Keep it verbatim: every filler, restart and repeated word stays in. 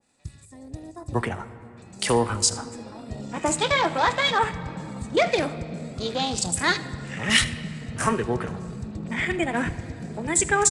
僕らは共犯者だ。私世界を壊したいの。付き合ってよ。被害者さん。え？なんで僕ら？なんでだろう。同じ顔